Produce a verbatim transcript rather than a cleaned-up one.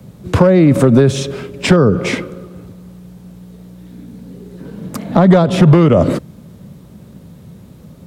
Pray for this church. I got Shibuda.